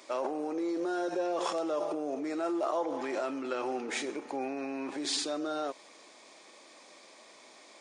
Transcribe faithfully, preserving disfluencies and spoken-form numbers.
أروني ماذا خلقوا من الأرض أم لهم شرك في السماء